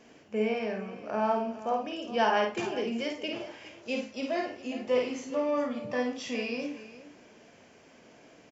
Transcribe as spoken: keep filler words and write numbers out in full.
Damn. Um, for me, yeah, I think the easiest thing, if even if there is no return tray,